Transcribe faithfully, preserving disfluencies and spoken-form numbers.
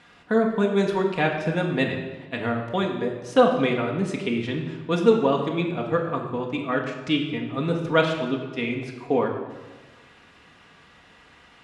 Her appointments were kept to the minute, and her appointment, self-made on this occasion, was the welcoming of her uncle the Archdeacon on the threshold of Dane's court.